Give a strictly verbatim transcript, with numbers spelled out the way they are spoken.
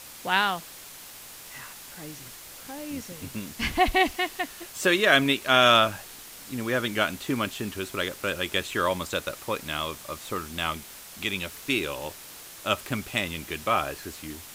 Wow. Yeah, crazy. Crazy. So, yeah, I mean, uh, you know, we haven't gotten too much into this, but I, but I guess you're almost at that point now of, of sort of now getting a feel of companion goodbyes, because you